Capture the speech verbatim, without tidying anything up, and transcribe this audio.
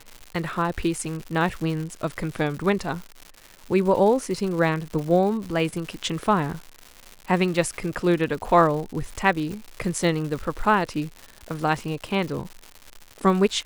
and high-piercing night winds of confirmed winter, we were all sitting round the warm, blazing kitchen fire, having just concluded a quarrel with Tabby concerning the propriety of lighting a candle, from which